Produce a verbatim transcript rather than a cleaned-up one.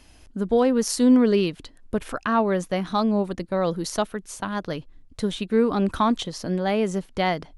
The boy was soon relieved, but for hours they hung over the girl, who suffered sadly, till she grew unconscious and lay as if dead.